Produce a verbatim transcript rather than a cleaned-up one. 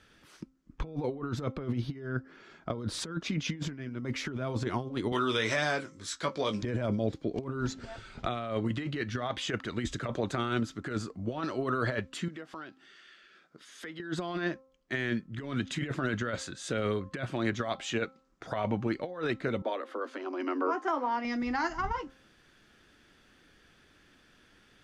pull the orders up over here. I would search each username to make sure that was the only order they had. A couple of them did have multiple orders. Uh, we did get drop shipped at least a couple of times because one order had two different figures on it and going to two different addresses. So definitely a drop ship, probably, or they could have bought it for a family member. I'll tell Lonnie. I mean, I, I like